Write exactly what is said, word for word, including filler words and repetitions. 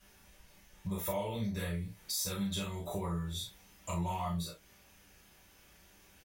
The following day, seven general quarters alarms